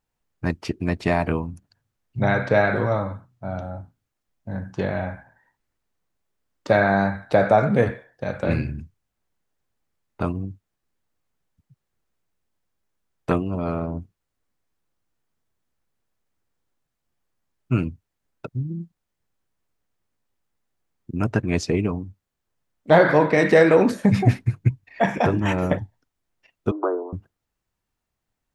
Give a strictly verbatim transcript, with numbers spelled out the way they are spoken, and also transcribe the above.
Na, na cha đúng. Na tra đúng không? À, na tra, tra, tra tấn đi, tra Ừ. tấn. Tấn. Tấn. ờ, ừ. Tấn. Nó tên nghệ sĩ luôn. Đó, ok chơi luôn. Tấn. ờ, Tấn Bèo.